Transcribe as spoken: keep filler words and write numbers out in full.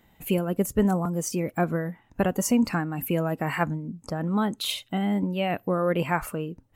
I feel like it's been the longest year ever, but at the same time, I feel like I haven't done much, and yet we're already halfway